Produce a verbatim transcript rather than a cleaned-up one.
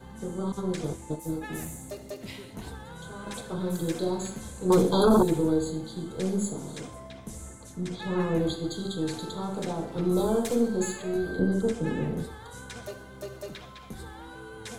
Behind your desk, and the angry voice you keep inside. You challenge the teachers to talk about American history in a different way.